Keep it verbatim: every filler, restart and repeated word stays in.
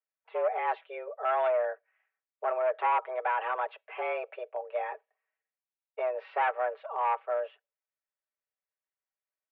to ask you earlier when we were talking about how much pay people get in severance offers.